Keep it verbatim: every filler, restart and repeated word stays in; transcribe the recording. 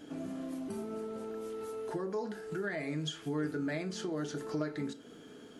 Corbelled drains were the main source of collecting